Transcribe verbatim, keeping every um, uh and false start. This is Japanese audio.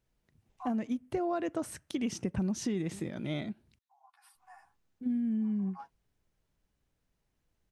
あの、行って終わるとすっきりして楽しいですよね。そうですね。うん。はい。